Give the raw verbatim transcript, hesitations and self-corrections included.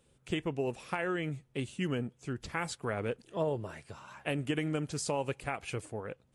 capable of hiring a human through TaskRabbit. Oh my god! And getting them to solve a CAPTCHA for it.